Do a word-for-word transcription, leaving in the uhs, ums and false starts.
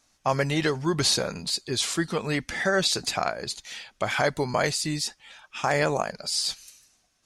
"Amanita rubescens" is frequently parasitized by "Hypomyces hyalinus".